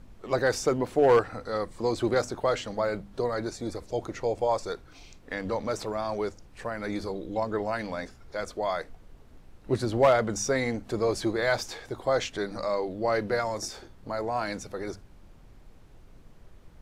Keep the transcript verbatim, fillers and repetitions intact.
Like I said before, uh, for those who've asked the question, why don't I just use a flow control faucet and don't mess around with trying to use a longer line length? That's why. Which is why I've been saying to those who've asked the question, uh, why balance my lines if I can just